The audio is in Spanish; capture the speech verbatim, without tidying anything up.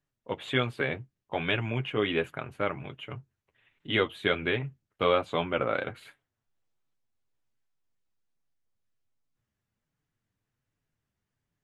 Opción C, comer mucho y descansar mucho. Y opción D, todas son verdaderas.